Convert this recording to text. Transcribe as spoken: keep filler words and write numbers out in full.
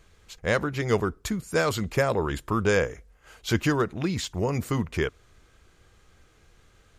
averaging over two thousand calories per day. Secure at least one food kit.